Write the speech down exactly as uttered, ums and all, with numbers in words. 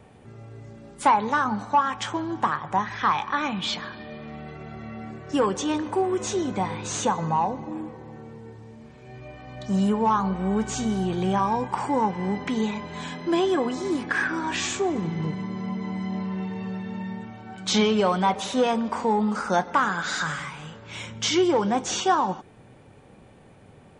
在浪花冲打的海岸上，有间孤寂的小茅屋，一望无际，辽阔无边，没有一棵树木，只有那天空和大海，只有那峭